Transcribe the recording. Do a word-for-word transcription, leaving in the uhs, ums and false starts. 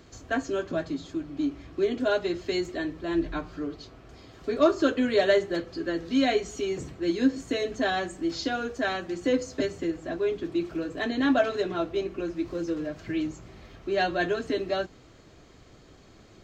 That's not what it should be. We need to have a phased and planned approach. We also do realize that the D I Cs, the youth centers, the shelters, the safe spaces are going to be closed. And a number of them have been closed because of the freeze. We have adolescent girls